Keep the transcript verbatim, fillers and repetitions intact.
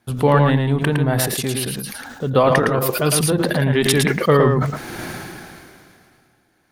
was born in Newton, Massachusetts, the daughter of Elizabeth and Richard Erb.